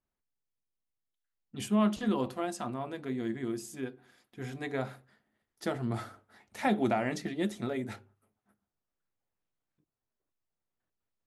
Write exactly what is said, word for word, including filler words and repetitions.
你说到这个，我突然想到那个有一个游戏，就是那个叫什么太鼓达人，其实也挺累的。